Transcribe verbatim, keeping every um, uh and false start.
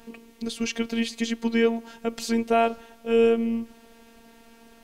nas suas características e podê-lo apresentar um,